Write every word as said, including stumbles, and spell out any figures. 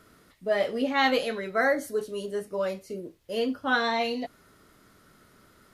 But we have it in reverse, which means it's going to incline.